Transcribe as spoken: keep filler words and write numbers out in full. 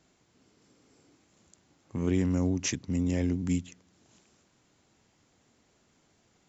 время учит меня любить